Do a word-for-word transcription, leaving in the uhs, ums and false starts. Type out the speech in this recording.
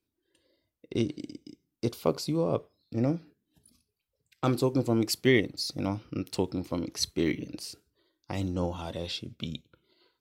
it, it fucks you up, you know. I'm talking from experience, you know. I'm talking from experience. I know how that should be.